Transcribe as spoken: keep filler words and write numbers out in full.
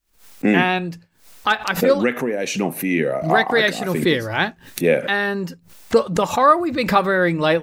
Mm. And I, I feel so recreational fear. Recreational I, I fear, right? Yeah. And the the horror we've been covering lately